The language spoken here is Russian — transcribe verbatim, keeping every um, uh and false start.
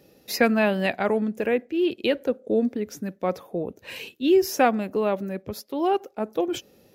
Профессиональная ароматерапия – это комплексный подход. И самый главный постулат о том, что